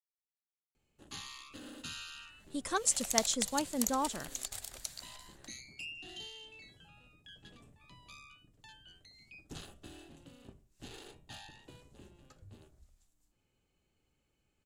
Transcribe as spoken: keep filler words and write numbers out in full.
He comes to fetch his wife and daughter.